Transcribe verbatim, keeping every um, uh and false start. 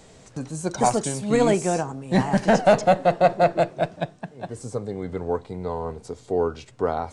So this is a costume This looks piece. really good on me, I have to tell you. This is something we've been working on. It's a forged brass